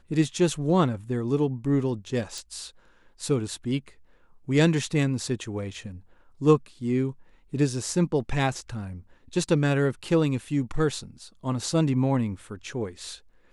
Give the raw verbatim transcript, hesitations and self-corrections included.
It is just one of their little brutal jests, so to speak. We understand the situation. Look, you, it is a simple pastime, just a matter of killing a few persons on a Sunday morning for choice.